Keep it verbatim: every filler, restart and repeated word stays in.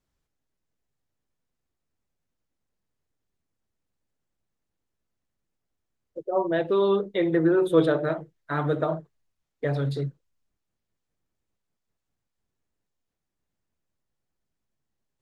बताओ, मैं तो इंडिविजुअल सोचा था। आप बताओ क्या सोचे।